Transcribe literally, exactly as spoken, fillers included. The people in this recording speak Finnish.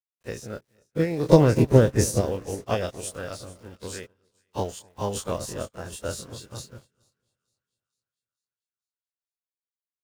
Tuollainen projektissa on ollut ajatusta ja se on tosi hauska, hauska asia tähdystää sellaisia asioita.